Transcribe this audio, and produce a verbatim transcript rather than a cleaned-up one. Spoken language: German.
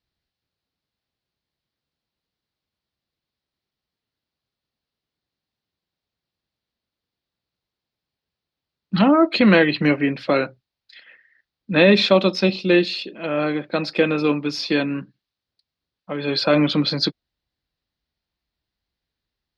Ah, okay, merke ich mir auf jeden Fall. Ne, ich schaue tatsächlich, äh, ganz gerne so 'n bisschen, ah, wie soll ich sagen, so 'n bisschen so